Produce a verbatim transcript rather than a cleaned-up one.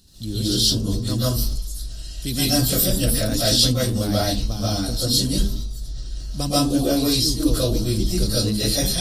giữa xung đột Trung Đông. Việt Nam cho phép nhập cảnh tại sân bay Nội Bài và Tân Sơn Nhất. Bamboo Airways yêu cầu người tiếp cận để khai thác